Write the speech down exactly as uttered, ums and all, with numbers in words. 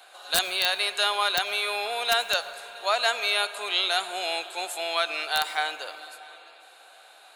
لم يلد ولم يولد ولم يكن له كفوا أحد.